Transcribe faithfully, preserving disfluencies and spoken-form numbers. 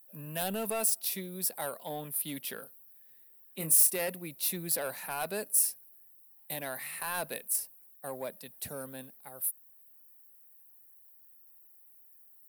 None of us choose our own future. Instead, we choose our habits, and our habits are what determine our future.